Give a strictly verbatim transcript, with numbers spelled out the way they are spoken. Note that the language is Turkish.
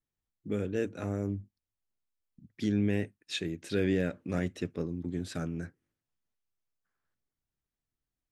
Böyle em, bilme şeyi, trivia night yapalım bugün seninle.